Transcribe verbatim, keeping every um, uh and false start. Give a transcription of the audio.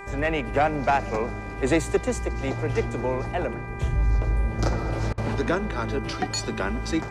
In any gun battle is a statistically predictable element. The gun cutter treats the gun as a